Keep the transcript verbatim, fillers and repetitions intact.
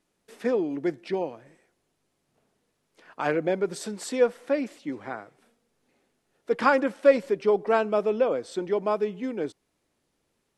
filled with joy. I remember the sincere faith you have, the kind of faith that your grandmother Lois and your mother Eunice